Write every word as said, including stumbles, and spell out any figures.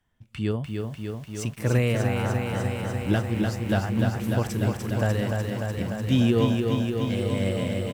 Pio, pio, pio, pio, si crea, si crea la curiosità, la forza di portare Dio, Dio, Dio.